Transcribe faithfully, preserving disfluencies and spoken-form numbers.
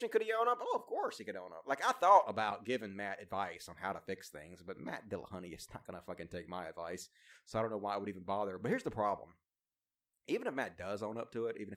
Could he own up? Oh, of course he could own up. Like, I thought about giving Matt advice on how to fix things, but Matt Dillahunty is not going to fucking take my advice, so I don't know why I would even bother. But here's the problem. Even if Matt does own up to it, even if